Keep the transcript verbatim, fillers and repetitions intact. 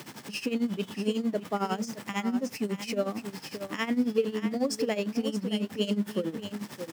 between the past and the future and will most likely be painful.